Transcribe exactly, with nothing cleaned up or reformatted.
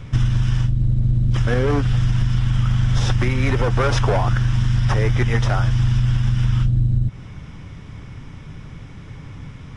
Move. Speed of a brisk walk. Taking your time.